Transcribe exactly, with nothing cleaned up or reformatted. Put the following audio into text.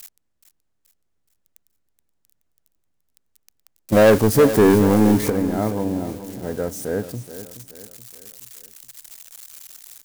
É, com certeza, vamos treinar, vamos, vai dar certo.